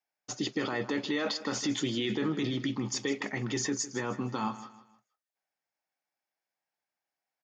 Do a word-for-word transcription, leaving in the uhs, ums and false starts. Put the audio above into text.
sich bereit erklärt, dass sie zu jedem beliebigen Zweck eingesetzt werden darf.